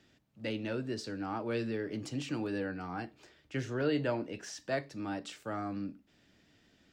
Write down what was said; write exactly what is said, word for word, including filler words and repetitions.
they know this or not, whether they're intentional with it or not. Just really don't expect much from